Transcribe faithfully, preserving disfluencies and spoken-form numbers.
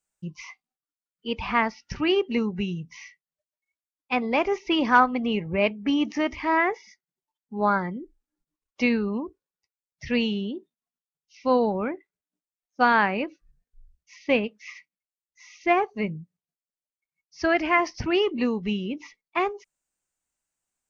It has three blue beads. And let us see how many red beads it has. One, two, three, four, five, six, seven. So it has three blue beads and